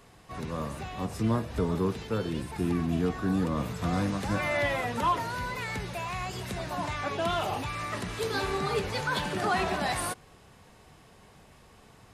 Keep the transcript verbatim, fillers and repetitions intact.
が集まって踊ったりっていう魅力にはかないません。今もう一番可愛くない？